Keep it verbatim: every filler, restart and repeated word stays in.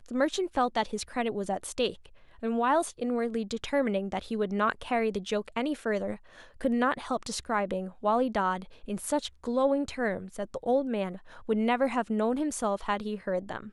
The merchant felt that his credit was at stake, and whilst inwardly determining that he would not carry the joke any further, could not help describing Wali Dad in such glowing terms that the old man would never have known himself had he heard them.